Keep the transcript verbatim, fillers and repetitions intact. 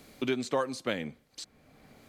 It didn't start in Spain.